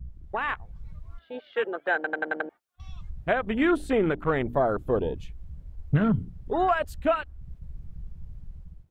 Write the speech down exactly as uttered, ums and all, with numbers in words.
Wow. She shouldn't have done it. Have you seen the crane fire footage? No. Let's cut